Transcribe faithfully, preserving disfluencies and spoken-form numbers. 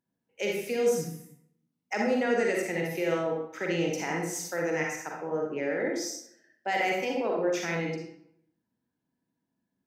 it feels, and we know that it's going to feel pretty intense for the next couple of years, but I think what we're trying to do